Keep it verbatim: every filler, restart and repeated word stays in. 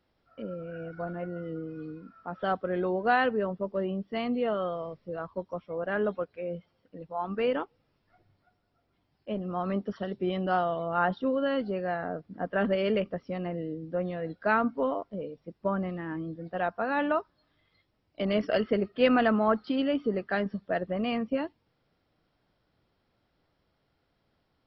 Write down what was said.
Eh, bueno, él pasaba por el lugar, vio un foco de incendio, se bajó a corroborarlo porque es el bombero. En el momento sale pidiendo ayuda, llega atrás de él, estaciona el dueño del campo, eh, se ponen a intentar apagarlo. En eso a él se le quema la mochila y se le caen sus pertenencias.